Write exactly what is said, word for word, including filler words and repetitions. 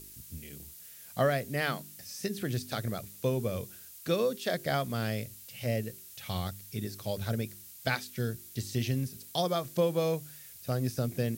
new. All right, now, since we're just talking about Fobo, go check out my TED Talk. It is called How to Make Faster Decisions. It's all about Fobo, telling you something